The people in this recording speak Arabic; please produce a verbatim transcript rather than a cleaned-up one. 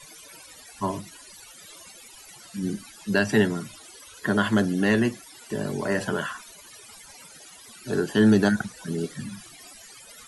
اه. ده سينما. كان أحمد مالك آه، وآية سماحة. الفيلم ده يعني